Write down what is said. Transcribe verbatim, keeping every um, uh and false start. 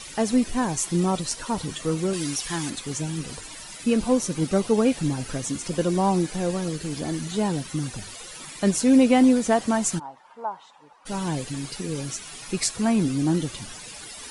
As we passed the modest cottage where William's parents resided, he impulsively broke away from my presence to bid a long farewell to his angelic mother, and soon again he was at my side, flushed with pride and tears, exclaiming in undertones,